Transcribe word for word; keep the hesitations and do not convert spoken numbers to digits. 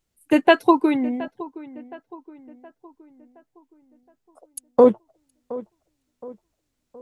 Peut-être pas trop connu. Pas trop connu. Pas trop connu. Pas trop connu. Pas trop connu.